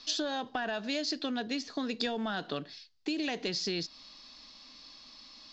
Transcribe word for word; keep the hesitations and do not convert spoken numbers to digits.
παραβίαση των αντίστοιχων δικαιωμάτων. Τι λέτε εσείς?